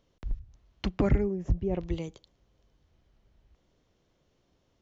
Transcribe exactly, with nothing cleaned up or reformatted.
тупорылый сбер блядь